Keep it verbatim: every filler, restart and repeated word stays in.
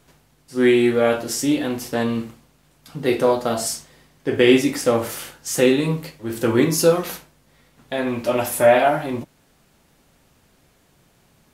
we were to sea, and then they taught us the basics of sailing with the windsurf, and on a fair in